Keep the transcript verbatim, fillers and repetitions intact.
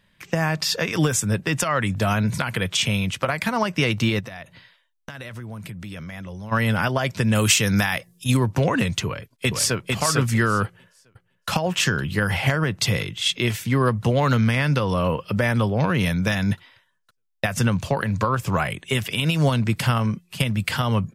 that, uh, listen, it, it's already done. It's not going to change. But I kind of like the idea that not everyone could be a Mandalorian. I like the notion that you were born into it. It's, a, it's part of your culture, your heritage. If you were born a Mandalo, a Mandalorian, then that's an important birthright. If anyone become can become